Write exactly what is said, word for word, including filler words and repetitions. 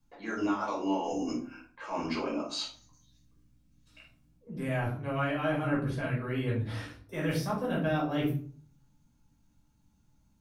You're not alone. Come join us. Yeah, no, I I one hundred percent agree, and yeah, there's something about, like